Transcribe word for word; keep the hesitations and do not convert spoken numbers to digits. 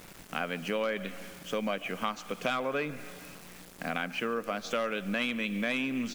I've enjoyed so much your hospitality, and I'm sure if I started naming names,